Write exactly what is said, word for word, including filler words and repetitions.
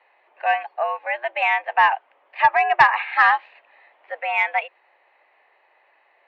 going over the band, about covering about half the band that you